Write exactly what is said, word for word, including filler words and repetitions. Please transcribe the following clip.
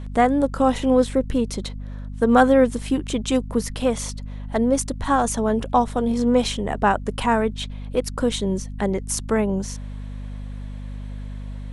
Then the caution was repeated. The mother of the future Duke was kissed, and Mister Palliser went off on his mission about the carriage, its cushions, and its springs.